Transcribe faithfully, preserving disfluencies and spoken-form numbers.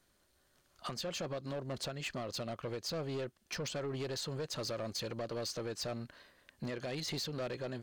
Անցյալ շաբաթ նոր մրցանիշ արձանագրվեցավ, երբ չորս հարյուր երեսունվեց հազար անձեր պատվաստվեցան։ Ներկայիս հիսուն տարեկան